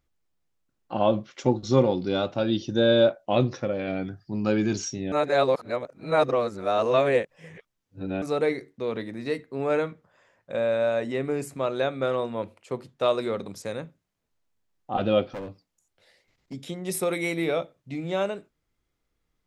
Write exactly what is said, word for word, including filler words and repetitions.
Abi çok zor oldu ya. Tabii ki de Ankara yani. Bunu da bilirsin ya. Na diyalog Nadroz vallahi Yani zora doğru gidecek. Umarım e, yemi ısmarlayan ben olmam. Çok iddialı gördüm seni. hadi bakalım. İkinci soru geliyor. Dünyanın